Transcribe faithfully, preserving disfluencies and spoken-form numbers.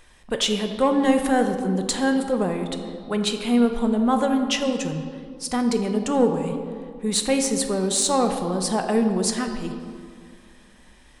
But she had gone no further than the turn of the road when she came upon a mother and children standing in a doorway, whose faces were as sorrowful as her own was happy.